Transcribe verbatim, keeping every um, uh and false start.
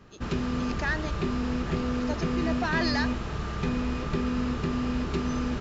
Il cane ha portato qui la palla.